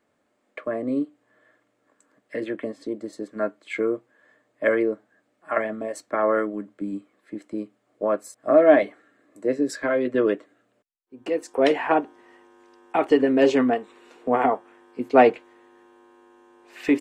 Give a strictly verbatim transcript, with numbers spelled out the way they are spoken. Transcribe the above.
twenty. As you can see, this is not true. A real R M S power would be fifty watts. Alright, this is how you do it. It gets quite hot after the measurement. Wow, it's like